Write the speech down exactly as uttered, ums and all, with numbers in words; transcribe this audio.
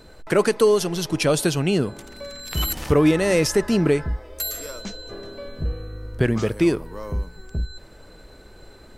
Creo que todos hemos escuchado este sonido. Proviene de este timbre, pero invertido.